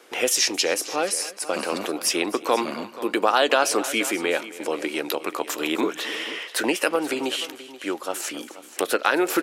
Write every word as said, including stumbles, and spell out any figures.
Den Hessischen Jazzpreis zweitausendzehn bekommen. Und über all das und viel, viel mehr wollen wir hier im Doppelkopf reden. Zunächst aber ein wenig Biografie. neunzehnhunderteinundfünfzig